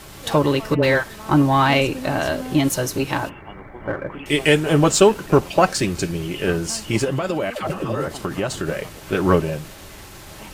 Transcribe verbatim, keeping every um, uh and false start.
totally clear on why uh, Ian says we have. And, and what's so perplexing to me is, he said, and by the way, I talked to another expert yesterday that wrote in,